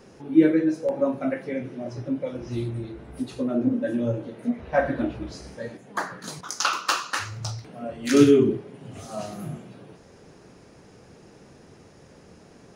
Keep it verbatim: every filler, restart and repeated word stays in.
ఈ awareness programme conduct చేయడానికి మా సీతం కాలేజీ ఎంచుకున్నందుకు ధన్యవాదాలు చెప్తూ హ్యాపీ కన్ఫరెన్స్. ఈరోజు